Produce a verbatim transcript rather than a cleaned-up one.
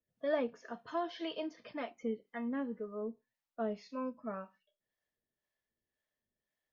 The lakes are partially interconnected and navigable by small craft.